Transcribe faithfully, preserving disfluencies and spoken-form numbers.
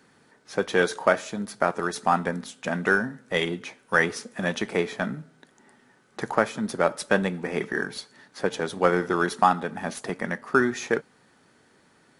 such as questions about the respondent's gender, age, race, and education, to questions about spending behaviors, such as whether the respondent has taken a cruise ship,